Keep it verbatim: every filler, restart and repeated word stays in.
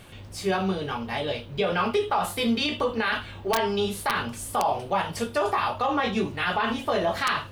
เชื่อมือน้องได้เลยเดี๋ยวน้องติดต่อซินดี้ปุ๊บนะวันนี้สั่งสองวันชุดเจ้าสาวก็มาอยู่หน้าบ้านพี่เฟิร์นแล้วค่ะ